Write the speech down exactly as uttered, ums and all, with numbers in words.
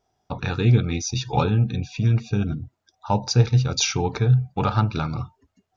gab er regelmäßig Rollen in vielen Filmen, hauptsächlich als Schurke oder Handlanger.